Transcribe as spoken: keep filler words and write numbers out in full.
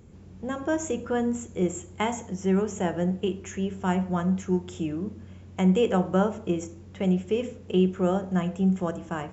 Number sequence is S zero seven eight three five one two Q and date of birth is twenty fifth April nineteen forty five